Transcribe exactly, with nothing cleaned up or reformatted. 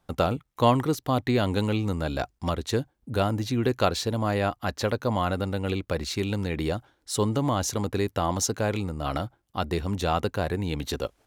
കാരണത്താൽ കോൺഗ്രസ് പാർട്ടി അംഗങ്ങളിൽ നിന്നല്ല, മറിച്ച് ഗാന്ധിജിയുടെ കർശനമായ അച്ചടക്ക മാനദണ്ഡങ്ങളിൽ പരിശീലനം നേടിയ സ്വന്തം ആശ്രമത്തിലെ താമസക്കാരിൽ നിന്നാണ് അദ്ദേഹം ജാഥക്കാരെ നിയമിച്ചത്.